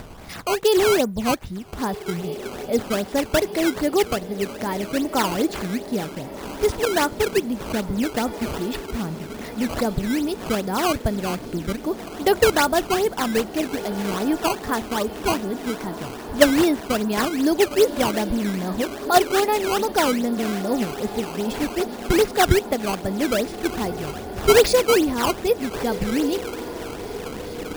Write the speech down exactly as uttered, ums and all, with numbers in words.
उनके लिए यह बहुत ही खास दिन है। इस अवसर पर कई जगहों पर विविध कार्यक्रमों का आयोजन किया गया, जिसमें नागपुर की दीक्षा भूमि का विशेष स्थान है। दीक्षा भूमि में चौदह और पंद्रह अक्टूबर को डॉक्टर बाबा साहेब अम्बेडकर के अनुयायियों का खासा उत्साह देखा गया। वहीं इस दरमियान लोगों की ज्यादा भीड़ न हो और कोरोना नियमों का उल्लंघन न हो, इस उद्देश्य से पुलिस का भी तगड़ा बंदोबस्त दिखाया गया। सुरक्षा के लिहाज से दीक्षा भूमि में